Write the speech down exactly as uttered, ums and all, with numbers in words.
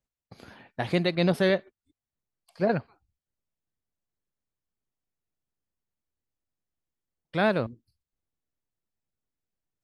La gente que no se ve, claro, claro,